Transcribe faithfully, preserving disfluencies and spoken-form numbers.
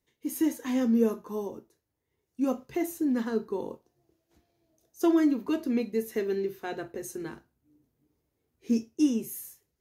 He says, I am your God, your personal God. So when you've got to make this Heavenly Father personal, He is